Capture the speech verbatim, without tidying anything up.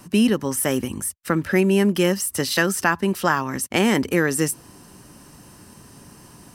Beatable savings, from premium gifts to show-stopping flowers and irresistible